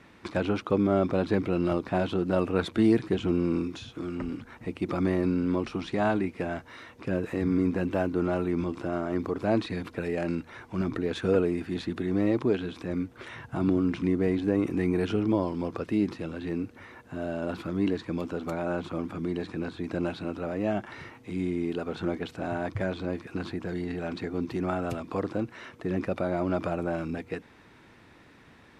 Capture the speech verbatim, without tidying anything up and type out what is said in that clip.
Casos com, per exemple, en el cas del Respir, que és un, un equipament molt social i que, que hem intentat donar-li molta importància, creant una ampliació de l'edifici primer, doncs estem amb uns nivells d'ingressos molt, molt petits, i la gent, eh, les famílies, que moltes vegades són famílies que necessiten anar-se'n a treballar, i la persona que està a casa, que necessita vigilància continuada, la porten, tenen que pagar una part d'aquest